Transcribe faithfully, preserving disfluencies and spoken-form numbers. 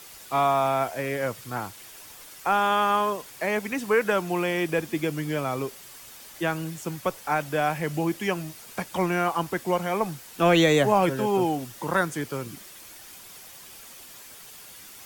uh, A F. Nah, uh, A F ini sebenarnya udah mulai dari tiga minggu yang lalu. Yang sempet ada heboh itu yang tackle-nya sampai keluar helm. Oh iya iya. Wah itu, itu keren sih itu.